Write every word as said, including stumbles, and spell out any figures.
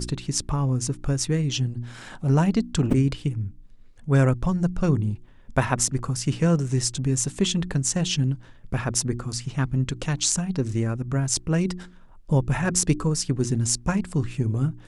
his powers of persuasion, alighted to lead him, whereupon the pony, perhaps because he held this to be a sufficient concession, perhaps because he happened to catch sight of the other brass plate, or perhaps because he was in a spiteful humour,